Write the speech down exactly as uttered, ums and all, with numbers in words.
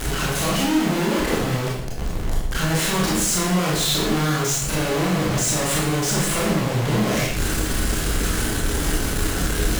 How can you look at me? I felt it so much at last that I owned myself for being so frightened of a boy.